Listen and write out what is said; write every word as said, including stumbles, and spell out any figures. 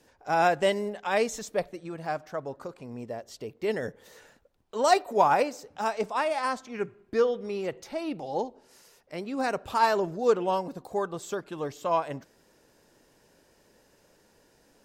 uh, then I suspect that you would have trouble cooking me that steak dinner. Likewise, uh, if I asked you to build me a table and you had a pile of wood along with a cordless circular saw and